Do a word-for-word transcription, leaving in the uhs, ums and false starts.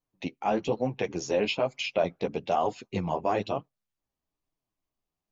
die Alterung der Gesellschaft steigt der Bedarf immer weiter.